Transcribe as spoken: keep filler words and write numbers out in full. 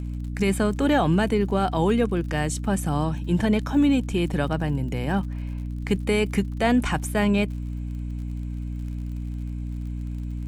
그래서 또래 엄마들과 어울려 볼까 싶어서 인터넷 커뮤니티에 들어가 봤는데요. 그때 극단 밥상에